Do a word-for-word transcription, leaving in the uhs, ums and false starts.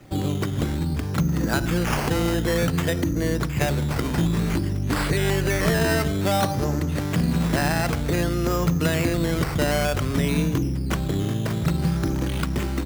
I just say their technicalities, say their problems, I pin the blame inside of me.